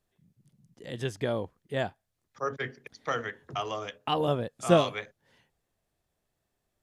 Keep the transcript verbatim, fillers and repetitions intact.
and just go. Yeah. Perfect. It's perfect. I love it. I love it. So. Oh,